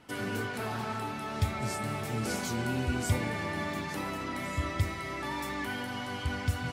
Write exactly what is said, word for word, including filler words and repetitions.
His name is Jesus.